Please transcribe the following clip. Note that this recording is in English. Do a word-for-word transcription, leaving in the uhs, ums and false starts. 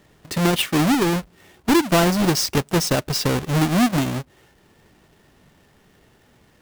too much for you, we'd advise you to skip this episode in the evening.